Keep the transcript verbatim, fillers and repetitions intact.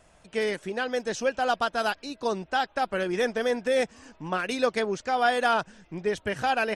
que finalmente suelta la patada y contacta, pero evidentemente Marilo que buscaba era despejar,